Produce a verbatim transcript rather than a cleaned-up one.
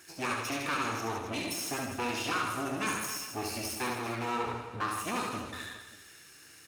Iar cei care au vorbit sunt deja vânați de sistemul mafiotic.